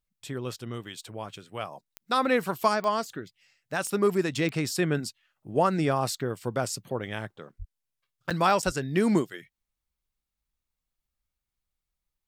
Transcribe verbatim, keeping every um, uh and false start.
to your list of movies to watch as well. Nominated for five Oscars. That's the movie that J K. Simmons won the Oscar for Best Supporting Actor. And Miles has a new movie